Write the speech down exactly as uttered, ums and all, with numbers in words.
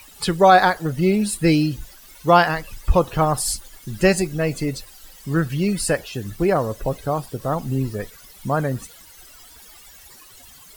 to Riot Act Reviews, the Riot Act podcast's designated review section. We are a podcast about music. My name's